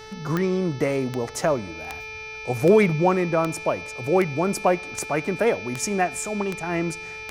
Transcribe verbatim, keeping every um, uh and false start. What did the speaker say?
Green Day will tell you that. Avoid one and done spikes. Avoid one spike, spike and fail. We've seen that so many times